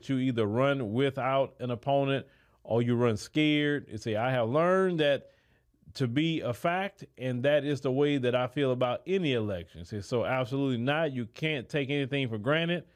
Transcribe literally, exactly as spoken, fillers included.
You either run without an opponent or you run scared and say, I have learned that to be a fact, and that is the way that I feel about any election. So absolutely not. You can't take anything for granted.